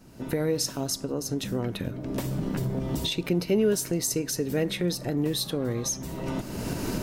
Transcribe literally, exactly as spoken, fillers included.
various hospitals in Toronto. She continuously seeks adventures and new stories,